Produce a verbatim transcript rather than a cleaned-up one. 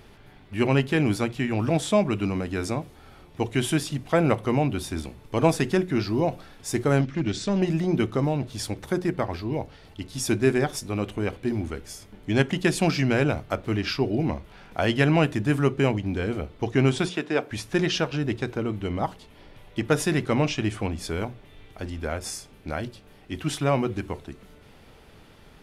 durant lesquels nous accueillons l'ensemble de nos magasins pour que ceux-ci prennent leurs commandes de saison. Pendant ces quelques jours, c'est quand même plus de cent mille lignes de commandes qui sont traitées par jour et qui se déversent dans notre E R P Movex. Une application jumelle, appelée Showroom, a également été développée en WinDev pour que nos sociétaires puissent télécharger des catalogues de marques et passer les commandes chez les fournisseurs, Adidas, Nike, et tout cela en mode déporté.